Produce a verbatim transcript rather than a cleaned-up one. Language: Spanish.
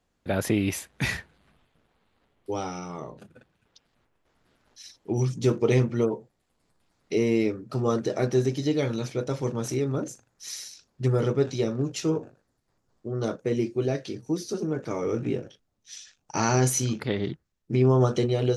Gracias. Wow. Uf, yo, por ejemplo, eh, como ante- antes de que llegaran las plataformas y demás, yo me repetía mucho una película que justo se me acaba de olvidar. Ah, sí, Ok. mi mamá tenía los